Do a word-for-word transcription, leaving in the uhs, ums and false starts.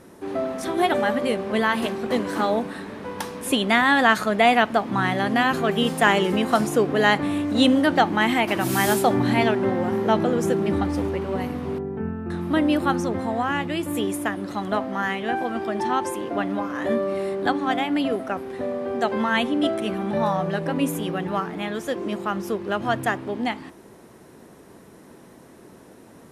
ชอบให้ดอกไม้คนอื่นเวลาเห็นคนอื่นเขาสีหน้าเวลาเขาได้รับดอกไม้แล้วหน้าเขาดีใจหรือมีความสุขเวลายิ้มกับดอกไม้ให้กับดอกไม้แล้วส่งมาให้เราดูเราก็รู้สึกมีความสุขไปด้วยมันมีความสุขเพราะว่าด้วยสีสันของดอกไม้ด้วยผมเป็นคนชอบสีหวานๆแล้วพอได้มาอยู่กับดอกไม้ที่มีกลิ่นหอมๆแล้วก็มีสีหวานๆเนี่ยรู้สึกมีความสุขแล้วพอจัดปุ๊บเนี่ย